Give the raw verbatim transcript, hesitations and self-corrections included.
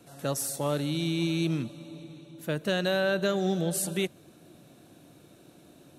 كالصريم فتنادوا مصبحين